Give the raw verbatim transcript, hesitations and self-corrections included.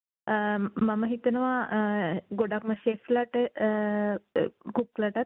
මම හිතනවා ගොඩක්ම ෂෙෆ්ලට කුක්ලටත්